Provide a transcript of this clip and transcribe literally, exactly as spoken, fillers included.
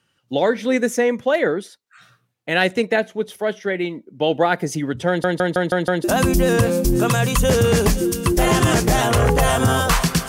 largely the same players. And I think that's what's frustrating Bo Brock as he returns. turns, turns, turns, turns, turns.